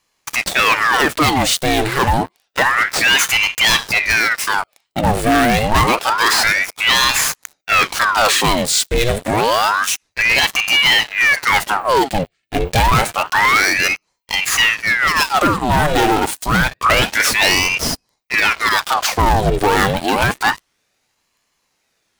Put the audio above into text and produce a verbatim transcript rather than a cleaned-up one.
I have to understand how I just get the answer in a very manipulative yes and conditioned speed of words. They have to get it after open and then after brain. I don't know what a threat practice is. You're gonna control the brain, you have to